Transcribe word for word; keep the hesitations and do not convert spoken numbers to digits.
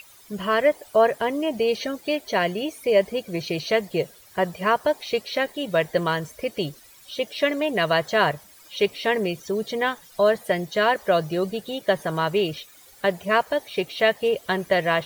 भारत और अन्य देशों के चालीस से अधिक विशेषज्ञ अध्यापक शिक्षा की वर्तमान स्थिति, शिक्षण में नवाचार, शिक्षण में सूचना और संचार प्रौद्योगिकी का समावेश, अध्यापक शिक्षा के अंतर्राष्ट्रीय